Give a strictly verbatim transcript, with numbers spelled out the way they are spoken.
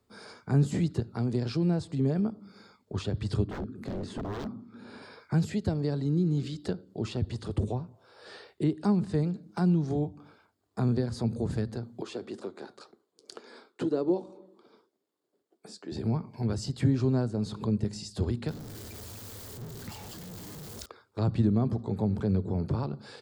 Ensuite, envers Jonas lui-même, au chapitre deux, quand il se voit. Ensuite, envers les Ninivites, au chapitre trois. Et enfin, à nouveau, envers son prophète, au chapitre quatre. Tout d'abord, excusez-moi, on va situer Jonas dans son contexte historique. Rapidement, pour qu'on comprenne de quoi on parle.